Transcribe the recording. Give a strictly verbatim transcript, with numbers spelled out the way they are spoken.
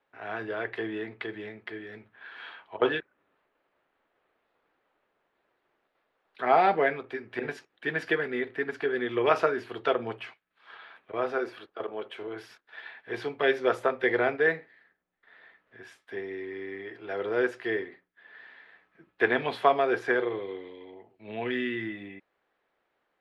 Ah, ya, qué bien, qué bien, qué bien. Oye, ah, bueno, ti tienes tienes que venir, tienes que venir, lo vas a disfrutar mucho, lo vas a disfrutar mucho. Es es un país bastante grande, este, la verdad es que tenemos fama de ser muy